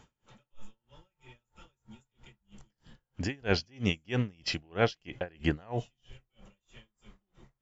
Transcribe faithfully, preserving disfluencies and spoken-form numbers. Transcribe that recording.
день рождения генные чебурашки оригинал